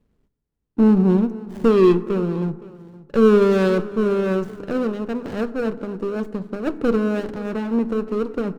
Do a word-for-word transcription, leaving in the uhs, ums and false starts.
Ujú, sí, qué bueno. Eh, pues oye, me ha encantado jugar contigo a este juego, pero ahora me tengo que ir, que